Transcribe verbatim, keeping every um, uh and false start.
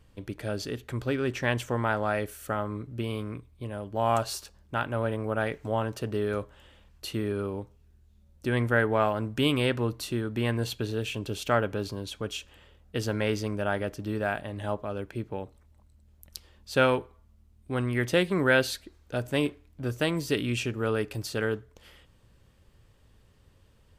because it completely transformed my life from being, you know, lost, not knowing what I wanted to do, to doing very well and being able to be in this position to start a business, which is amazing that I get to do that and help other people. So when you're taking risk, I think the things that you should really consider,